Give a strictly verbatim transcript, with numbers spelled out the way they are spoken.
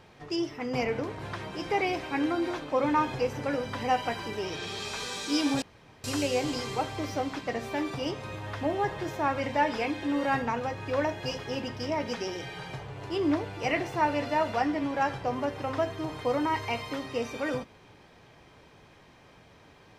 T ಹನ್ನೆರಡು ಇತರೆ ಹನ್ನೊಂದು ಕೊರೋನಾ ಕೇಸುಗಳು ದೃಢಪಟ್ಟಿವೆ. ಈ ಮೂಲಕ ಜಿಲ್ಲೆಯಲ್ಲಿ ಒಟ್ಟು ಸೋಂಕಿತರ ಸಂಖ್ಯೆ ಮೂವತ್ತು ಸಾವಿರದ ಎಂಟುನೂರ ನಲವತ್ತೇಳಕ್ಕೆ ಏರಿಕೆಯಾಗಿದೆ. ಇನ್ನು ಎರಡು ಸಾವಿರದ ಒಂದು ನೂರ ತೊಂಬತ್ತೊಂಬತ್ತು ಕೊರೋನಾ ಆಕ್ಟಿವ್ ಕೇಸುಗಳು